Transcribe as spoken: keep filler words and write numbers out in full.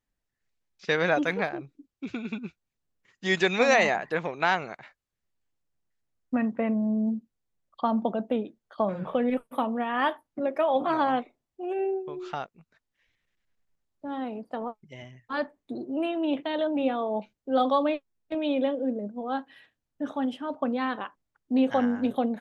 ใช้เวลาตั้งนานยืนจนเมื่อยอ่ะจนผมนั่งอ่ะมันเป็นความปกติของคนมีความรักแล้วก็อกหักอืมผมขัดใช่แต่ว่าแย่ว่านี่มีแค่เรื่องเดียวแล้วก็ไม่ไม่มีเรื่องอื่นเลยเพราะว่าเป็นคนชอบคนยากอ่ะมีคอ่านมีคน